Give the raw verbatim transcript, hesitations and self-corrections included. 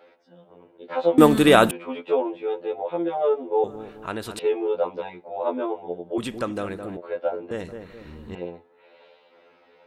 다섯 명들이 아주 조직적으로 움직였는데 뭐 한 명은 뭐 안에서 재무 담당했고 한 명은 뭐 모집 담당을 했고 뭐 그랬다는데 예.